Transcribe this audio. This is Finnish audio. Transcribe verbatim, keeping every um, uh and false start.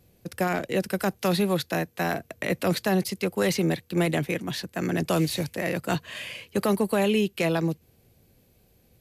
jotka, jotka katsoo sivusta, että, että onko tämä nyt sitten joku esimerkki meidän firmassa, tämmöinen toimitusjohtaja, joka, joka on koko ajan liikkeellä, mutta